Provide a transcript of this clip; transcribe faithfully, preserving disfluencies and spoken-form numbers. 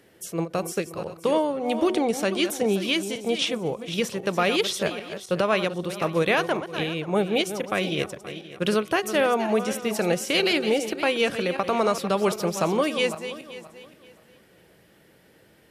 на мотоцикл, то не будем ни садиться, ни ездить, ничего. Если ты боишься, то давай я буду с тобой рядом, и мы вместе поедем. В результате мы действительно сели и вместе поехали. Потом она с удовольствием со мной ездит.